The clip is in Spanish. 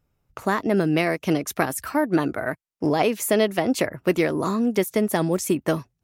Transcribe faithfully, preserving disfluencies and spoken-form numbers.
Platinum American Express card member, life's an adventure with your long-distance amorcito.